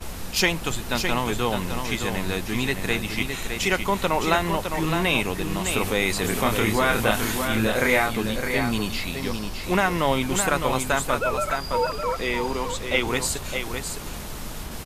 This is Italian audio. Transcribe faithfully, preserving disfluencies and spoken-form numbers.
centosettantanove donne uccise nel duemilatredici ci raccontano l'anno più nero del nostro paese per quanto riguarda il reato di femminicidio. Un anno illustrato alla stampa dalla stampa Eures